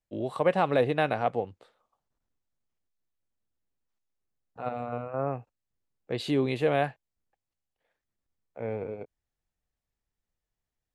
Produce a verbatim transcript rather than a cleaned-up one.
โอ้เขาไปทำอะไรที่นั่นนะครับผมอ่าไปชิลงี้ใช่ไหมเออ